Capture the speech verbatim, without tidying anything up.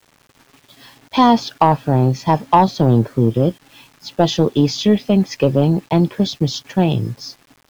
Past offerings have also included special Easter, Thanksgiving, and Christmas trains.